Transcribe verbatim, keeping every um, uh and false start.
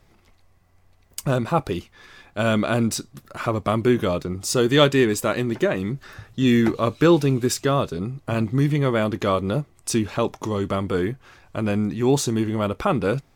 um, happy um, and have a bamboo garden. So the idea is that in the game, you are building this garden and moving around a gardener to help grow bamboo. And then you're also moving around a panda